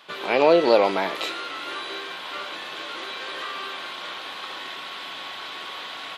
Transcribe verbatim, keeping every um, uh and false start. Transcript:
Finally, little match.